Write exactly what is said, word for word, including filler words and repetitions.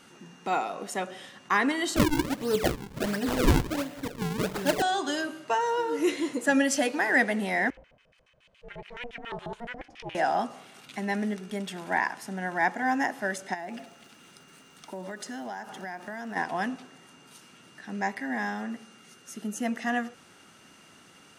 bow. So I'm going to show you the blue bow. I'm going to the loop bow. So I'm going to take my ribbon here. And then I'm going to begin to wrap. So I'm going to wrap it around that first peg. Go over to the left, wrap it around that one. Come back around. So you can see I'm kind of